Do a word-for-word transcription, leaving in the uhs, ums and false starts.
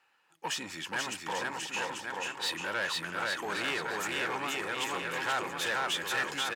Ο συνηθισμένος πρόδρομος. Σήμερα έχουμε ένα ωραίο, ωραίο, ωραίο, μεγάλο, τσέχος, τσέχος,